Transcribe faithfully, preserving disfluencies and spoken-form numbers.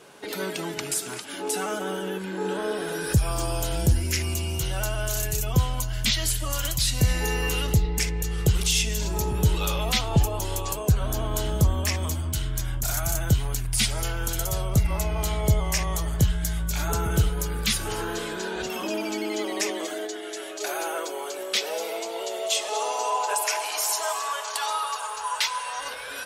Girl, don't waste my time, no party. I don't just wanna chill with you. Oh no, I wanna turn up on. I wanna turn you on. I wanna lay with you. That's what he's summer do.